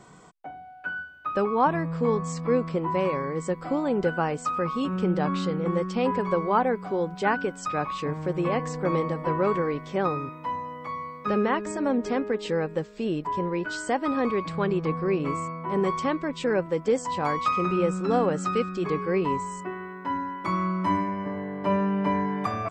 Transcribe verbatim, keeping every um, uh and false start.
The water-cooled screw conveyor is a cooling device for heat conduction in the tank of the water-cooled jacket structure for the excrement of the rotary kiln. The maximum temperature of the feed can reach seven hundred twenty degrees, and the temperature of the discharge can be as low as fifty degrees.